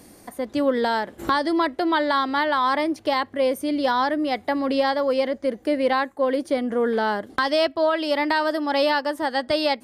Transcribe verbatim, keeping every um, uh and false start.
அசத்தியுள்ளார். அது மட்டுமல்லாமல் orange cap ரேஸில் யாரும் எட்ட முடியாத உயரத்திற்கு விராட் கோலி சென்றுள்ளார். அதேபோல் இரண்டாவது முறையாக சதத்தை